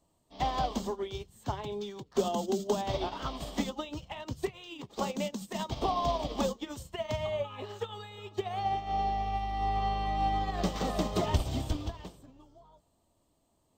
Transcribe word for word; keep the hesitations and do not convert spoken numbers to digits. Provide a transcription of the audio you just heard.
Every time you go away, I'm feeling empty, plain and simple. Will you stay? Actually, yeah. 'Cause the desk is a mess and the walls.